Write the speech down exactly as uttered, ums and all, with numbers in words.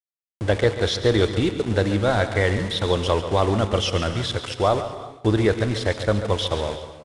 D'aquest estereotip deriva aquell segons el qual una persona bisexual podria tenir sexe amb qualsevol.